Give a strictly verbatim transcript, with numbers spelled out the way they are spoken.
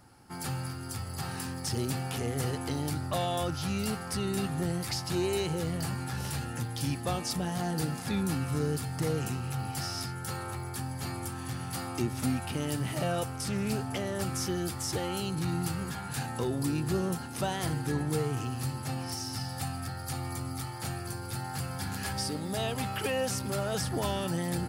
Take care in all you do next year, and keep on smiling through the days. If we can help to entertain you, oh, we will find the ways. So Merry Christmas, one and